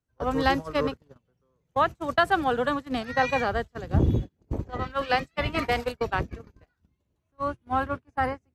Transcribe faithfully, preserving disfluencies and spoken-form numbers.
अब हम लंच करने, बहुत छोटा सा मॉल रोड है, मुझे नैनीताल का ज़्यादा अच्छा लगा। तो अब हम लोग लंच करेंगे, then will go back to hotel. तो मॉल रोड के सारे